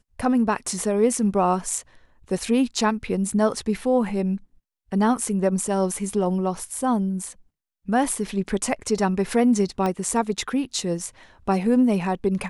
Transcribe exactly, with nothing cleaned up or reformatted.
Coming back to Sir Isumbras, the three champions knelt before him, announcing themselves his long-lost sons, mercifully protected and befriended by the savage creatures by whom they had been captured.